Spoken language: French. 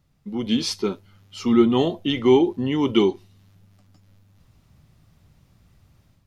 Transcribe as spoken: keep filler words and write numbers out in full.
Bouddhiste sous le nom Igo Nyūdō.